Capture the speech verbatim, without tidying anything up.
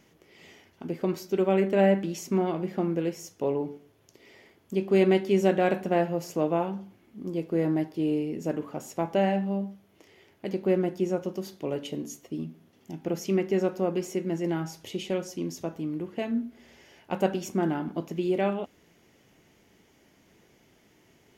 abychom studovali tvé písmo, abychom byli spolu. Děkujeme ti za dar tvého slova, děkujeme ti za Ducha Svatého a děkujeme ti za toto společenství. A prosíme tě za to, aby si mezi nás přišel svým svatým duchem a ta písma nám otvíral.